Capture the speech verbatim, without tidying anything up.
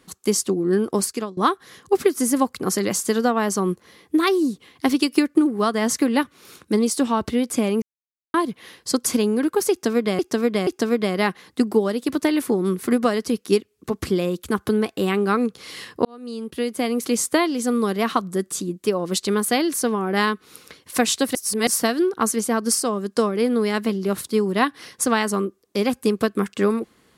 i stolen og scrolla, og plutselig så våkna Sylvester, og da var jeg sånn, nei, jeg fikk ikke gjort noe av det jeg skulle. Men hvis du har prioritering her, så trenger du ikke å sitte og vurdere, sitte og vurdere, sitte og vurdere. Du går ikke på telefonen, for du bare trykker på play-knappen med en gang. Og min prioriteringsliste, liksom når jeg hadde tid til overs til meg selv, så var det først og fremst med søvn. Altså hvis jeg hadde sovet dårlig, noe jeg veldig ofte gjorde, så var jeg sånn rett inn på et mørkt rom,